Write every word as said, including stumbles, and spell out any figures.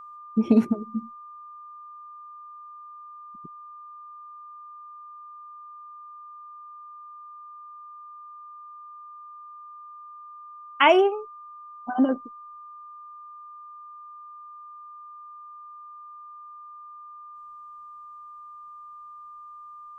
Hay, bueno,